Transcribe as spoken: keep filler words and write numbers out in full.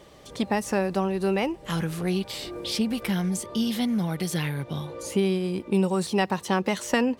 qui passe dans le domaine. Out of reach, she becomes even more desirable. C'est une rose qui n'appartient à personne,